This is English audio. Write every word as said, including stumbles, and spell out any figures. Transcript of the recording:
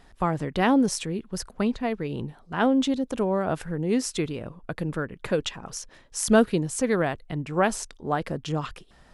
Farther down the street was quaint Irene, lounging at the door of her new studio, a converted coach house, smoking a cigarette and dressed like a jockey.